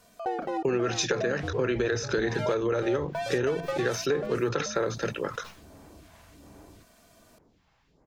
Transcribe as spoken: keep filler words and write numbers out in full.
Unibertsitateak hori berezko egitekoa duela dio, gero idazle orotar zarauztartuak.